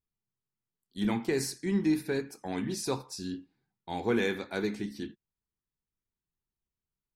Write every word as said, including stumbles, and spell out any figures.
Il encaisse une défaite en huit sorties en relève avec l'équipe.